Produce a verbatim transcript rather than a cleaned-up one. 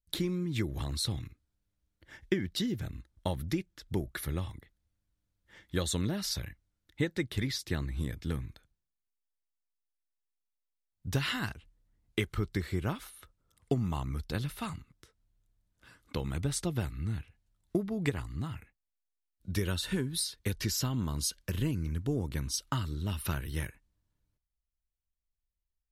Kim Johansson. Utgiven av Ditt bokförlag. Jag som läser heter Christian Hedlund. Det här är Putte Giraff och Mammut Elefant. De är bästa vänner och bor grannar. Deras hus är tillsammans regnbågens alla färger.